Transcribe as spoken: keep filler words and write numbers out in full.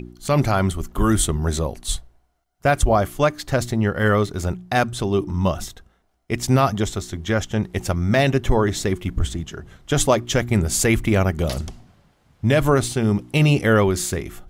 sometimes with gruesome results. That's why flex testing your arrows is an absolute must. It's not just a suggestion, it's a mandatory safety procedure, just like checking the safety on a gun. Never assume any arrow is safe.